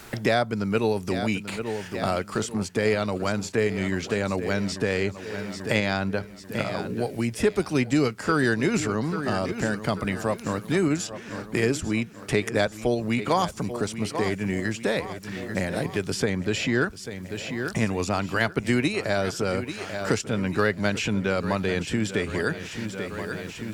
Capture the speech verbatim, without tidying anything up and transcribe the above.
dab in the middle of the dab week, the of the uh, week. Christmas Day on a Wednesday, New Year's Day on a Wednesday, and uh, what we typically do at Courier Newsroom, uh, the parent company for Up North News, is we take that full week off from Christmas Day to New Year's Day, and I did the same this year, and was on Grandpa duty, as uh, Kristen and Greg mentioned uh, Monday and Tuesday here.